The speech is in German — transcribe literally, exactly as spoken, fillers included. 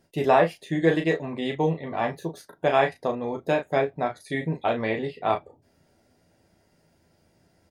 Die leicht hügelige Umgebung im Einzugsbereich der Nuthe fällt nach Süden allmählich ab.